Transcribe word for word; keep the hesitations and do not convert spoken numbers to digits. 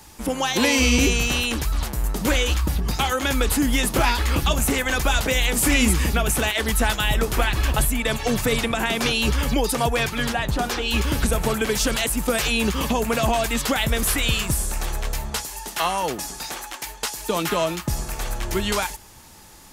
From Wiley. Wait, I remember two years back, I was hearing about bare M Cs. Now it's like every time I look back, I see them all fading behind me. More time I wear blue like Chun-Li, cause I'm from Lewisham, S E thirteen, home of the hardest grime M Cs. Oh, Don Don, where you at?